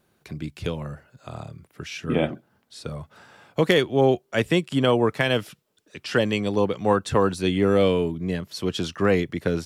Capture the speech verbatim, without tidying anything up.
can be killer um, for sure. Yeah. So, okay, well, I think, you know, we're kind of trending a little bit more towards the Euro nymphs, which is great because